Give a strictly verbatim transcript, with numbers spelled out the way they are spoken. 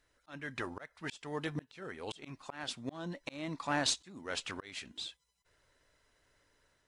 under direct restorative materials in Class one and Class two restorations.